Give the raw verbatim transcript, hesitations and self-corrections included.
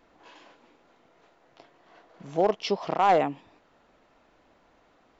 вор чухрая